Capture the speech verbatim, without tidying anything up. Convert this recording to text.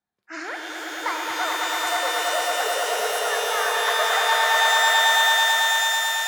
啊，馒头，这个不错呀！